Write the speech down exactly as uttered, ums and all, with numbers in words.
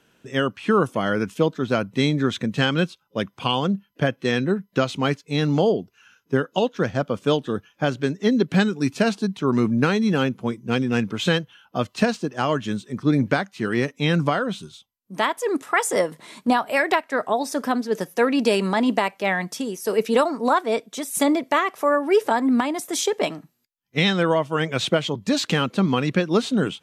the air purifier that filters out dangerous contaminants like pollen, pet dander, dust mites, and mold. Their Ultra HEPA filter has been independently tested to remove ninety-nine point nine nine percent of tested allergens, including bacteria and viruses. That's impressive. Now, AirDuctor also comes with a thirty-day money-back guarantee, so if you don't love it, just send it back for a refund minus the shipping. And they're offering a special discount to Money Pit listeners.